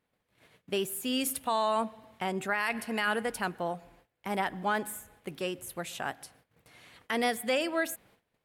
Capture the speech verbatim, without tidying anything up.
They seized Paul and dragged him out of the temple, and at once the gates were shut. And as they were